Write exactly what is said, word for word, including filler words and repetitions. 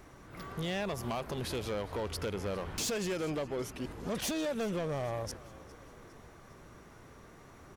Nie no, z Maltą myślę, że około cztery zero. sześć jeden dla Polski. No trzy jeden dla nas.